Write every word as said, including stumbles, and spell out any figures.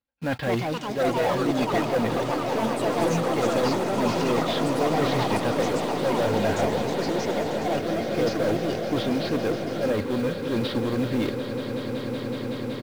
नाथाय जायगाया लिमिटेड जानायलाय जों केकआव मोनसे सुंद' मेसेजनि थाखाय जायगा होनो हागोन। केकआव गुसुं सोदोब होनायखौनो जों सुबुरुन होयो।